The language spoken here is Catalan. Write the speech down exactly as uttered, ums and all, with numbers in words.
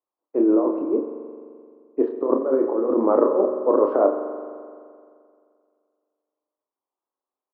el Nokia es torna de color marró o rosat.